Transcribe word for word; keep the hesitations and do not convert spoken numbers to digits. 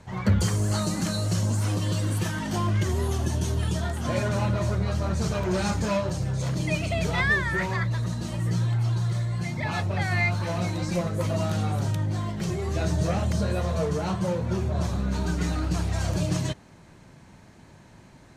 Hey, everyone, don't forget para sa ito, raffle. Raffle draw. Dapat na ako ang isort ko mga nag-drop sa ilang mga raffle coupon.